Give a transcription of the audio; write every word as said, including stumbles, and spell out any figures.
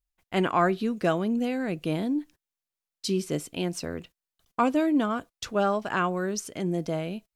And are you going there again? Jesus answered, Are there not twelve hours in the day?